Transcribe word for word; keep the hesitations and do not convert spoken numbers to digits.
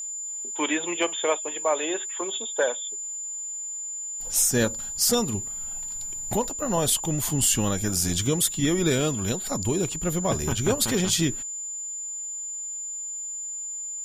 o turismo de observação de baleias, que foi um sucesso. Certo. Sandro, conta para nós como funciona, quer dizer, digamos que eu e Leandro, Leandro tá doido aqui para ver baleia, digamos que a gente